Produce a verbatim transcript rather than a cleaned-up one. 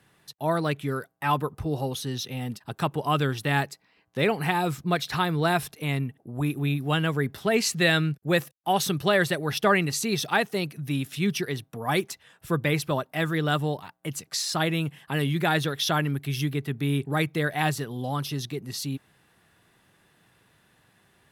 are like your Albert Pujols and a couple others that they don't have much time left, and we, we want to replace them with awesome players that we're starting to see. So I think the future is bright for baseball at every level. It's exciting. I know you guys are excited because you get to be right there as it launches, getting to see